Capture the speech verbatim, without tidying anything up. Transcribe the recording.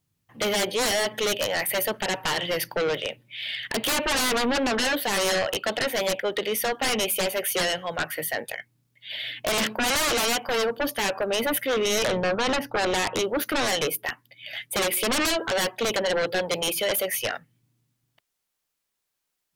Desde allí haga clic en Acceso para Padres de Schoology. Aquí le pone el mismo nombre de usuario y contraseña que utilizó para iniciar sección en Home Access Center. En la escuela del área código postal comienza a escribir el nombre de la escuela y busca en la lista. Selecciónalo, haga clic en el botón de inicio de sección.